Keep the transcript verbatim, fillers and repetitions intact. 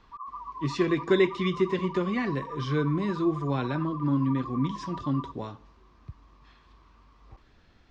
Et sur les collectivités territoriales, je mets aux voix l'amendement numéro mille cent trente-trois.